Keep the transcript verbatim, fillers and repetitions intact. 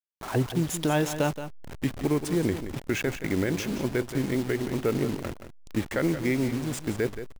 Dienstleister. Ich produziere nicht. Ich beschäftige Menschen und setze in irgendwelchen Unternehmen ein. Ich kann gegen dieses Gesetz